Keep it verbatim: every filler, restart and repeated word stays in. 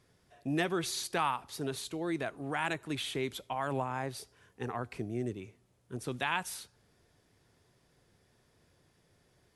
never stops, and a story that radically shapes our lives and our community. And so that's